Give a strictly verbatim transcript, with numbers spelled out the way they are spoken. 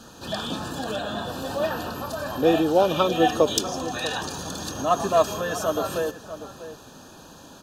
Maybe one hundred copies. Not enough place on the face.